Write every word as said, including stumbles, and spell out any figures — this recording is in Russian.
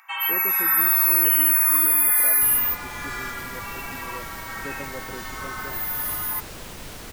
Это содействовало бы усилиям, направленным на достижение необходимого в этом вопросе консенсуса.